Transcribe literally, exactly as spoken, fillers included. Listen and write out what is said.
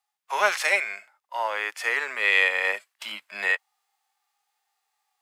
på altanen og øh, tale med øh, din... Øh